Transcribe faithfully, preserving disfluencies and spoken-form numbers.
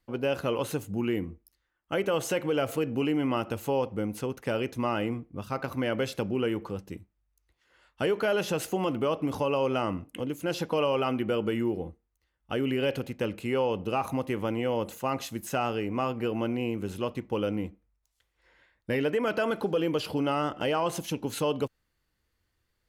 בדרך כלל אוסף בולים. היית עוסק בלהפריד בולים ממעטפות באמצעות קערית מים, ואחר כך מייבש את הבול היוקרתי. היו כאלה שאספו מטבעות מכל העולם, עוד לפני שכל העולם דיבר ביורו. היו לירטות איטלקיות, דרחמות יווניות, פרנק שוויצרי, מרק גרמני וזלוטי פולני. לילדים היותר מקובלים בשכונה היה אוסף של קופסאות גפרור.